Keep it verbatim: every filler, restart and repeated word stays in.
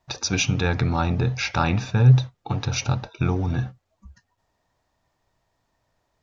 Zwischen der Gemeinde Steinfeld und der Stadt Lohne.